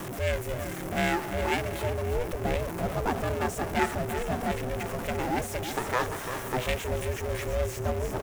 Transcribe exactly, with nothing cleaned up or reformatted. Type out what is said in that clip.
O Emerson muito bem, estamos batendo nessa tecla aqui, atrás do funcionário, essa destacar. A gente nos últimos meses está muito